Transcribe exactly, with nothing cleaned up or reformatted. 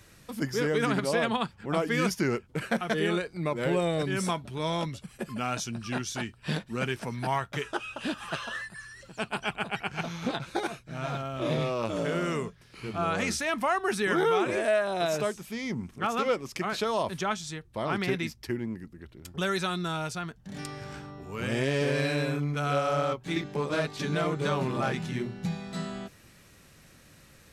I think Sam's we don't have Sam on. We're not used to it. I feel it in my there. plums. In my plums. Nice and juicy. Ready for market. uh, uh, hey, Sam Farmer's here, Woo, everybody. Yes. Let's start the theme. Let's do it. Let's kick right. the show off. And Josh is here. Finally, I'm Andy. He's tuning the guitar. Larry's on uh, assignment. When the people that you know don't like you.